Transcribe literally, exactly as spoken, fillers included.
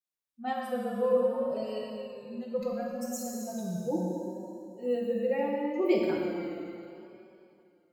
mając do wyboru y, innego powrotu ze swojego gatunku, y, wybierają człowieka.